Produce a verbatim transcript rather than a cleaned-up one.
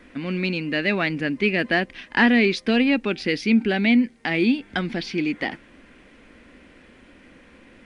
Amb un mínim de deu anys d'antiguitat, ara història pot ser simplement ahir amb facilitat.